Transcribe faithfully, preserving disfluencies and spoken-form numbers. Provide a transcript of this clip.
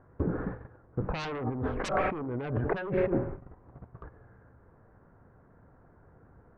the time of instruction and education.